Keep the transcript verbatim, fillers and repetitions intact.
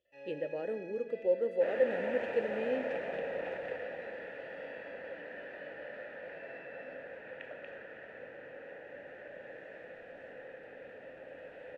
இந்த வாரம் ஊருக்கு போக வார்டன் அனுமதிக்கணுமே.